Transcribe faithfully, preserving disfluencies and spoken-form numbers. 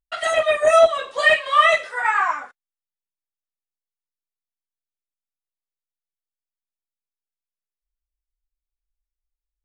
out of my room and play Minecraft!